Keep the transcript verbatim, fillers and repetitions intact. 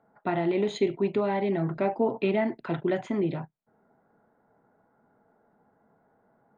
paralelo-zirkuitoaren aurkako eran kalkulatzen dira.